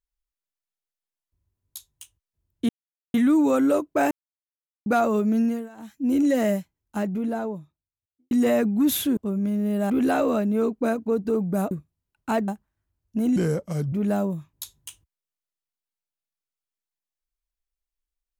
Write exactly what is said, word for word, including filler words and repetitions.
Ìlú wo ló pẹ́ gba òmìnira nílẹ̀ Adúláwọ̀? Ilẹ̀ Gúúsù òmìnira Adúláwọ̀ ni ó pẹ́ kó tó gba òmìnira nílẹ̀ Adúláwọ̀.